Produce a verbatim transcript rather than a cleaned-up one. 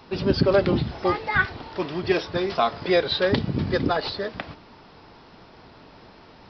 Byliśmy z kolegą po, po dwudziestej, tak. Pierwszej, piętnaście.